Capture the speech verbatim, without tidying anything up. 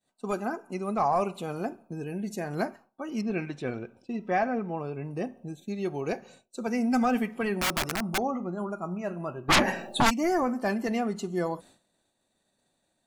So பார்த்தீங்கன்னா இது வந்து ஆறு சேனலு, இது ரெண்டு சேனலு, இப்போ இது ரெண்டு சேனல். ஸோ இது பேரல் மோனோ ரெண்டு, இது ஸ்டீரியோ போர்டு. ஸோ பார்த்தீங்கன்னா இந்த மாதிரி ஃபிட் பண்ணியிருக்கும்போது பார்த்தீங்கன்னா போர்டு பார்த்தீங்கன்னா உள்ள கம்மியாக இருக்க மாதிரி இருக்குது. ஸோ இதே வந்து தனித்தனியாக வச்சு